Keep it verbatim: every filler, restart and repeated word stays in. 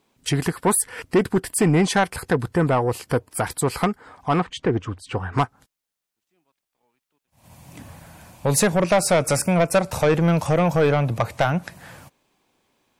Чиглэх бус дэд бүтцийн нэн шаардлагатай бүтээн байгуулалтад зарцуулах нь оновчтой гэж үзэж байгаа юм а. Улсын хурлаас засгийн газарт хоёр мың хорин хоёр онд багтаан